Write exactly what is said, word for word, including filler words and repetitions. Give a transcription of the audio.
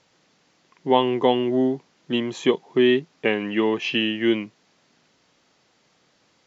Wang Gungwu Lim Seok Hui and Yeo Shih Yun